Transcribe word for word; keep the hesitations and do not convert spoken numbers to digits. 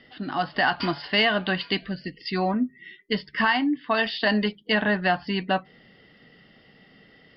aus der Atmosphäre durch Deposition ist kein vollständig irreversibler